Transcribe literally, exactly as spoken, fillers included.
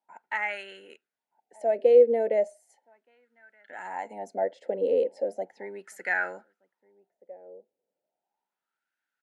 I, so I gave notice, uh, I think it was March twenty-eighth, so it was like three weeks ago.